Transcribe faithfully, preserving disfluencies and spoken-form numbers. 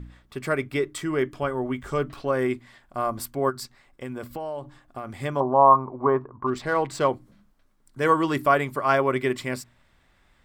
to try to get to a point where we could play um, sports in the fall, um, him along with Bruce Harreld. So they were really fighting for Iowa to get a chance